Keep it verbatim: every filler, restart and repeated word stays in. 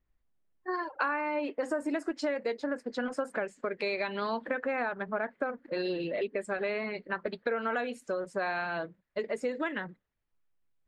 Ay, o sea, sí lo escuché, de hecho lo escuché en los Oscars, porque ganó, creo que a mejor actor, el, el que sale en la peli, pero no la he visto, o sea, es- es- sí es buena.